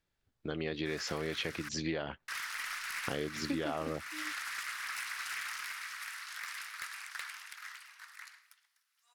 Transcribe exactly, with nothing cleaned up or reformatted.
na minha direção e eu tinha que desviar. Aí eu desviava.